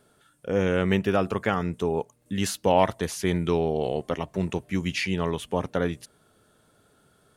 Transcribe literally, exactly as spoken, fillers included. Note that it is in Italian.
eh, mentre d'altro canto gli sport, essendo per l'appunto più vicino allo sport tradizionale,